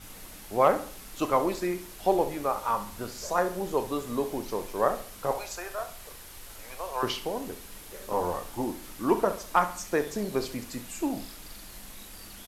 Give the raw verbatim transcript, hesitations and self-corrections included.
Right? So can we say, all of you now are disciples of this local church, right? Can we say that? You're not responding. All right, good. Look at Acts thirteen, verse fifty-two.